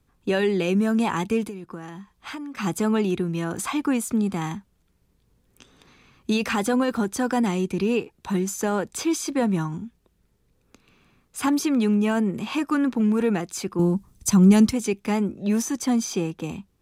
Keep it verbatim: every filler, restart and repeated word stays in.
열네 명의 아들들과 한 가정을 이루며 살고 있습니다. 이 가정을 거쳐간 아이들이 벌써 칠십여 명. 삼십육 년 해군 복무를 마치고 정년퇴직한 유수천 씨에게